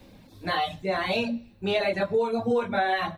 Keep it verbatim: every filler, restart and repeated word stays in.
ไหนไหนมีอะไรจะพูดก็พูดมา